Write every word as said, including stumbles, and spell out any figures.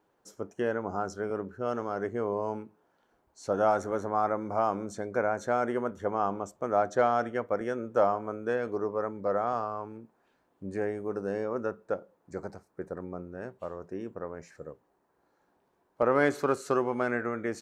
स्पत्ये नमः श्रीगुरुभ्यो नमः हरिः ओं सदाशिवसमारम्भां शंकराचार्यमध्यमाम् अस्मदाचार्यपर्यन्तां वन्दे गुरुपरम्परां। जय गुरुदेव दत्त। जगतः पितरं वन्दे पार्वती परमेश्वरं। परमेश्वर स्वरूपమైనటువంటి